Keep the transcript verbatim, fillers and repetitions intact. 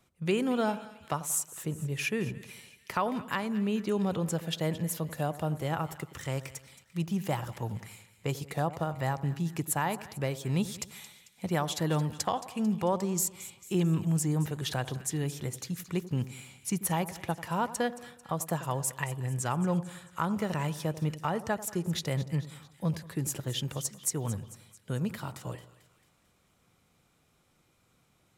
Wen oder was finden wir schön? Kaum ein Medium hat unser Verständnis von Körpern derart geprägt wie die Werbung. Welche Körper werden wie gezeigt, welche nicht? Ja, die Ausstellung Talking Bodies im Museum für Gestaltung Zürich lässt tief blicken. Sie zeigt Plakate aus der hauseigenen Sammlung, angereichert mit Alltagsgegenständen und künstlerischen Positionen. Noemi Gradvoll.